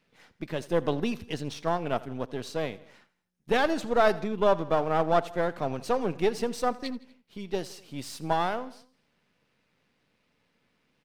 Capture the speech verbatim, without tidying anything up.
because their belief isn't strong enough in what they're saying. That is what I do love about when I watch Farrakhan. When someone gives him something, he just, he smiles,